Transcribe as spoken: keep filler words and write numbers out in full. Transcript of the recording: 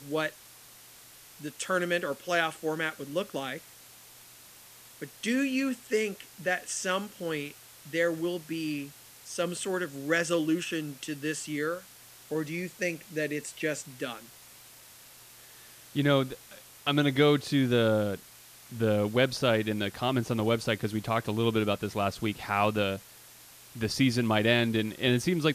what the tournament or playoff format would look like. But do you think that at some point there will be some sort of resolution to this year, or do you think that it's just done? You know, I'm going to go to the the website and the comments on the website because we talked a little bit about this last week, how the the season might end, and, and it seems like